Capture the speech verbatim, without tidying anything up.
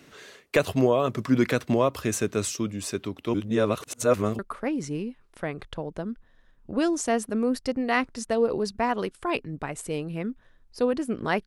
Quatre mois, un peu plus de quatre mois après cet assaut du sept octobre, You're crazy, Frank told them. Will says the moose didn't act as though it was badly frightened by seeing him, so it isn't like